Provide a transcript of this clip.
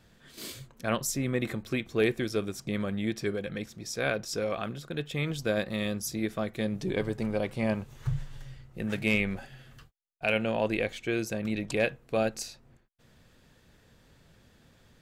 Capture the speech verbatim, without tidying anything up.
I don't see many complete playthroughs of this game on YouTube, and it makes me sad. So I'm just going to change that and see if I can do everything that I can in the game. I don't know all the extras I need to get, but